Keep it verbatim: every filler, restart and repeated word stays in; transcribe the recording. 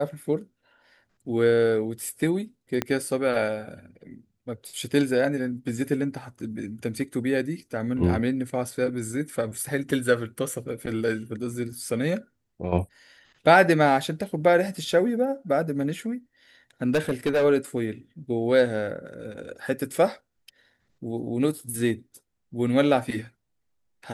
في الفرن و... وتستوي كده كده الصابع. ما بتش تلزق يعني، لان بالزيت اللي انت حط انت مسكته بيها دي تعمل مم. عاملين نفعص فيها بالزيت، فمستحيل تلزق في الطاسه في ال- في قصدي الصينيه. اه. بعد ما عشان تاخد بقى ريحه الشوي بقى بعد ما نشوي، هندخل كده ورقه فويل جواها آه، حته فحم و- ونقطه زيت ونولع فيها.